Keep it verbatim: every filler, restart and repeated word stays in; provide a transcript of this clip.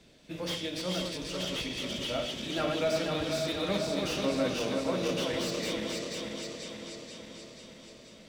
Poświęcone twórczości Sienkiewicza i inauguracja roku szkolnego Unii Europejskiej.